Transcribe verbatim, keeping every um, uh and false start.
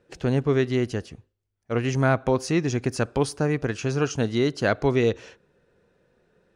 kto nepovie dieťaťu. Rodič má pocit, že keď sa postaví pred šesťročné dieťa a povie